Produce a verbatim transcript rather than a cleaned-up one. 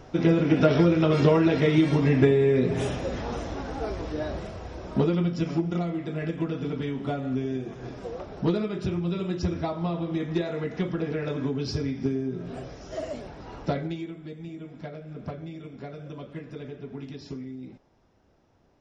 தகவல் நம்ம தோல்ல கையை போட்டுட்டு முதலமைச்சர் குன்றா வீட்டு நடுக்கூடத்தில் போய் உட்கார்ந்து முதலமைச்சர் முதலமைச்சருக்கு அம்மாவும் எம்ஜிஆர் வெட்கப்படுகிற அளவுக்கு உபசரித்து தண்ணீரும் வெந்நீரும் கலந்து பன்னீரும் கலந்து மக்கள் திலகத்தை குடிக்க சொல்லி